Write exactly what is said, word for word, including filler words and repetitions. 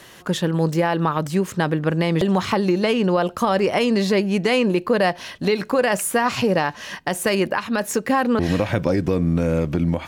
كش المونديال مع ضيوفنا بالبرنامج المحللين والقارئين الجيدين لكرة للكرة الساحرة السيد أحمد سكارنو. ومرحب أيضا بالمحلل